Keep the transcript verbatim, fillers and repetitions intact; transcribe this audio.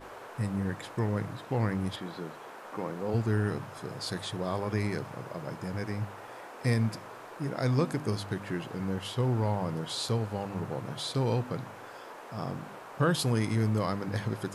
and you're exploring exploring issues of growing older, of uh, sexuality, of, of, of identity. And you know, I look at those pictures, and they're so raw, and they're so vulnerable, and they're so open. Um, personally, even though I'm an avid